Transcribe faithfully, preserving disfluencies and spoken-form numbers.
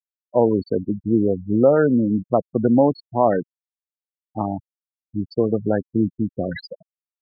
always a degree of learning, but for the most part, uh, we sort of like repeat ourselves.